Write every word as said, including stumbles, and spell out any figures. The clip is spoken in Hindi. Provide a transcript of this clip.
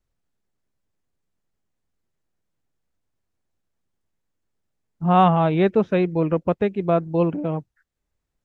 हाँ हाँ, ये तो सही बोल रहे हो, पते की बात बोल रहे हो आप।